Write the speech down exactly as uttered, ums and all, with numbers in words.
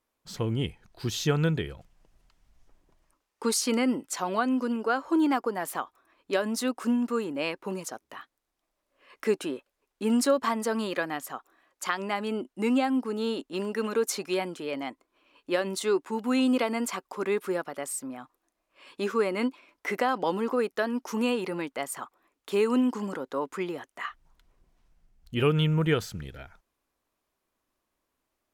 성이 구씨였는데요. 구씨는 정원군과 혼인하고 나서 연주 군부인에 봉해졌다. 그 뒤 인조 반정이 일어나서 장남인 능양군이 임금으로 즉위한 뒤에는 연주 부부인이라는 작호를 부여받았으며 이후에는 그가 머물고 있던 궁의 이름을 따서 개운궁으로도 불리었다. 이런 인물이었습니다.